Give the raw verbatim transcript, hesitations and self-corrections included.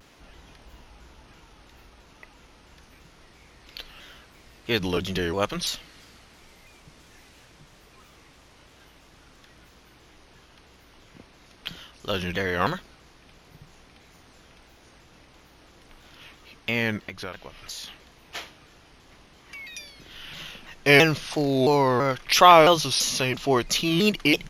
Get the legendary weapons. Legendary armor. And exotic weapons. And for Trials of Saint fourteen, it